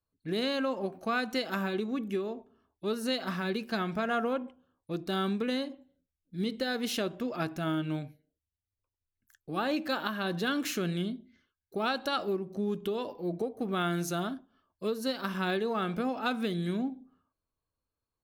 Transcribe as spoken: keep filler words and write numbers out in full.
reero okwate ahari buryo oze ahari Kampala road otambure mita bishatu ataano. Wahika aha junction kwata oruguuto orw'okubanza oze ahari Wampeho avenue